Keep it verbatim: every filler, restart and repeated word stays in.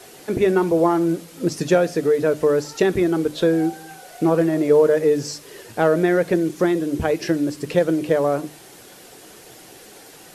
Champion number one, Mister Joe Segrito for us. Champion number two, not in any order, is our American friend and patron, Mister Kevin Keller.